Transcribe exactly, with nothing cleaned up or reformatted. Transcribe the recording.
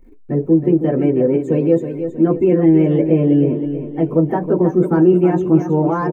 el punto intermedio. De hecho, ellos no pierden el, el, el contacto con sus familias, con su hogar,